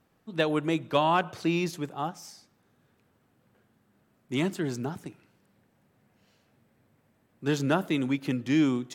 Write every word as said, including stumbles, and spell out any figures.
that would make God pleased with us? The answer is nothing. There's nothing we can do